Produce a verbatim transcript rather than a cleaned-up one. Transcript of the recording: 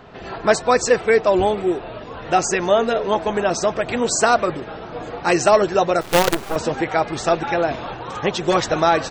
Mas pode ser feito ao longo da semana uma combinação para que no sábado as aulas de laboratório possam ficar para o sábado, que ela, a gente gosta mais.